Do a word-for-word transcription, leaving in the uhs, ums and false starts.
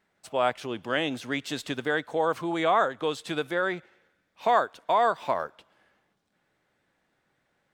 gospel actually brings reaches to the very core of who we are. It goes to the very heart, our heart.